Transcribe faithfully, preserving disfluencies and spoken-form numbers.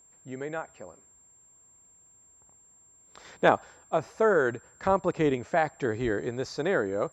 you may not kill him. Now, a third complicating factor here in this scenario